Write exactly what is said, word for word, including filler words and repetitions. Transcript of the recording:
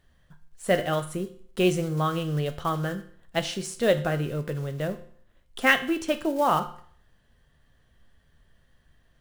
said Elsie, gazing longingly upon them as she stood by the open window. "Can't we take a walk?"